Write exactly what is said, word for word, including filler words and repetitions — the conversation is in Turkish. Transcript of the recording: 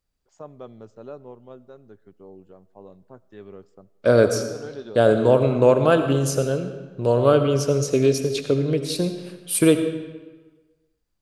Bıraksam ben mesela normalden de kötü olacağım falan tak diye bıraksam. O Evet. yüzden öyle diyorum. Yani norm- normal bir insanın normal bir insanın seviyesine çıkabilmek için sürekli